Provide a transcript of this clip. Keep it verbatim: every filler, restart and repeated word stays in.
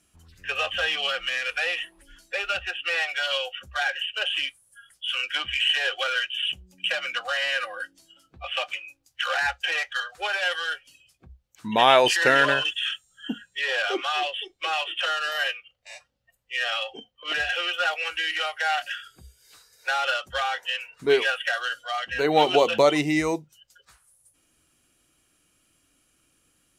Because I'll tell you what, man, if they, they let this man go for practice, especially some goofy shit, whether it's Kevin Durant or a fucking draft pick or whatever. Miles Turner. Yeah, Miles Miles Turner and, you know, who that, who's that one dude y'all got? Not a uh, Brogdon. They, you guys got rid of Brogdon. They want what, the, Buddy Hield?